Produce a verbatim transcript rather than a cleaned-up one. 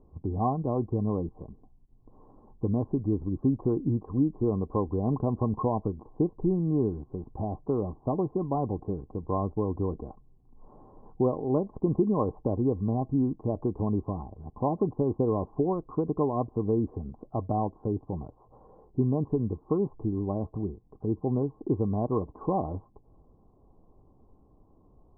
beyond our generation. The messages we feature each week here on the program come from Crawford's fifteen years as pastor of Fellowship Bible Church of Roswell, Georgia. Well, let's continue our study of Matthew chapter twenty-five. Crawford says there are four critical observations about faithfulness. He mentioned the first two last week. Faithfulness is a matter of trust,